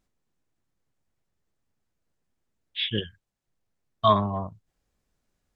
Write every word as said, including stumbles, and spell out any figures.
是，嗯。